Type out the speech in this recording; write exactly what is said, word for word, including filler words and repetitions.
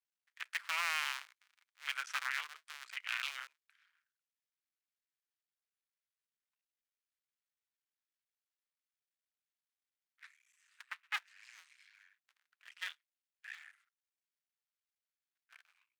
Mi desarrollo musical, weón. Es que